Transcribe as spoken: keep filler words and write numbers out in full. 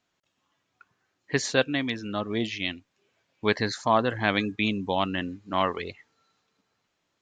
His surname is Norwegian, with his father having been born in Norway.